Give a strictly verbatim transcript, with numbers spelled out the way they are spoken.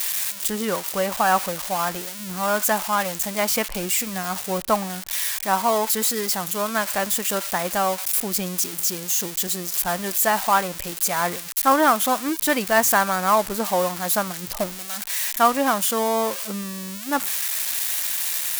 就是有规划要回花莲，然后在花莲参加一些培训啊活动啊，然后就是想说那干脆就待到父亲节结束，就是反正就在花莲陪家人。然后我就想说嗯就礼拜三嘛，然后我不是喉咙还算蛮痛的嘛，然后我就想说嗯那